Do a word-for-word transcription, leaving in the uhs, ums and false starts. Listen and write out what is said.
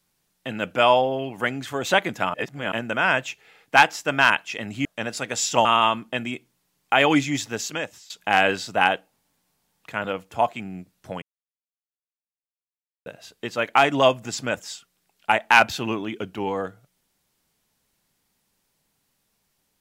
and the bell rings for a second time. It's going to end the match. That's the match, and he and it's like a song. Um, and the I always use the Smiths as that kind of talking point. This it's like I love the Smiths. I absolutely adore